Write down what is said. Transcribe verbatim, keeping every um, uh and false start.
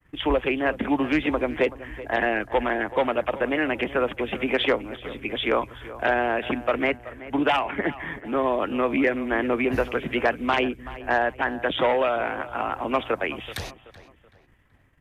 la feina rigorosíssima que hem fet eh, com, a, com a departament en aquesta desclassificació, una desclassificació, eh, si em permet, brutal. No, no, havíem, no havíem desclassificat mai eh, tanta sol eh, al nostre país.